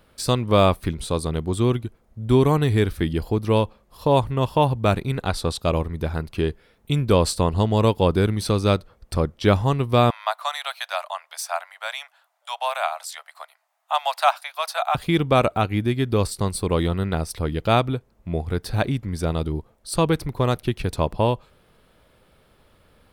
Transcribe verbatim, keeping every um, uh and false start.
نویسان و فیلمسازان بزرگ دوران حرفه‌ای خود را خواه ناخواه بر این اساس قرار می‌دهند که این داستان‌ها ما را قادر می‌سازد تا جهان و مکانی را که در آن به سر می‌بریم دوباره ارزیابی کنیم. اما تحقیقات اخیر بر عقیده داستان سرایان نسل‌های قبل مهر تایید می‌زند و ثابت می‌کند که کتاب‌ها